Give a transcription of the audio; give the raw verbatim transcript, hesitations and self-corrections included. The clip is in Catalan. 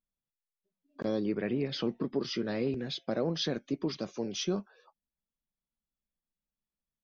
Cada llibreria sol proporcionar eines per a un cert tipus de funció o tasca.